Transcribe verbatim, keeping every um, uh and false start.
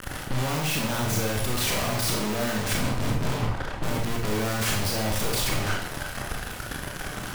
One should have Zarathustra also learn from people, and people learn from Zarathustra.